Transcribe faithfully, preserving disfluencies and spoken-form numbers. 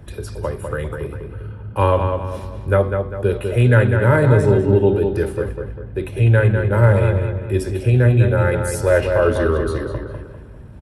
quite frankly. Um, now, now, the K ninety-nine is a little bit different. The K ninety-nine is a K ninety-nine slash R zero zero.